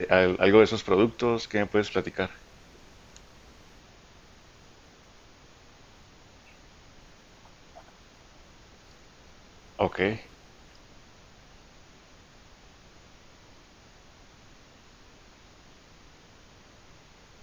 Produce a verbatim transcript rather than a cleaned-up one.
al- algo de esos productos. ¿Qué me puedes platicar? Ok,